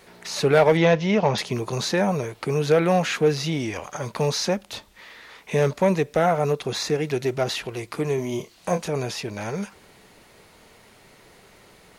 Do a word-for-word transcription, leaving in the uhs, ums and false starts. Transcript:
Cela revient à dire, en ce qui nous concerne, que nous allons choisir un concept et un point de départ à notre série de débats sur l'économie internationale.